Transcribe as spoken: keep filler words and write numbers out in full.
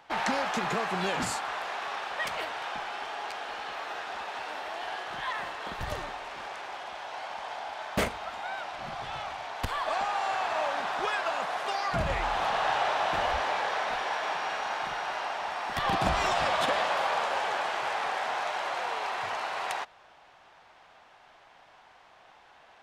Good can come from this.